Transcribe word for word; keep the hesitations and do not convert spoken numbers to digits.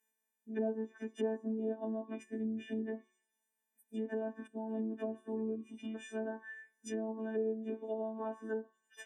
Biraz destek gelsin diye anlatmak istediğimi düşündü. Yeter artık bu olayın bu tarz sorunları için yaşayarak cevabına verince bu olan varsın.